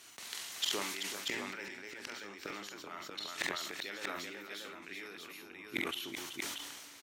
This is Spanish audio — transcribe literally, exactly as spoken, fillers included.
Su ambientación refleja sus tonos urbanos, en especial el ambiente sombrío de los suburbios.